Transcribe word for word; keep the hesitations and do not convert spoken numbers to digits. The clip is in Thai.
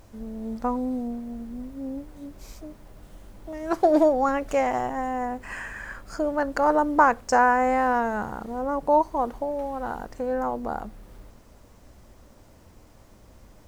ต้องไม่รู้ว่าแกคือมันก็ลำบากใจอ่ะแล้วเราก็ขอโทษอ่ะที่เราแบบ